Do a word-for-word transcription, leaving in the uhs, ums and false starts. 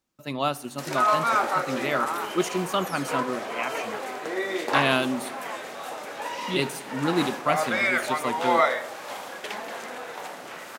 nothing less. There's nothing authentic. There's nothing there, which can sometimes sound really reactionary. And it's really depressing. It's just like the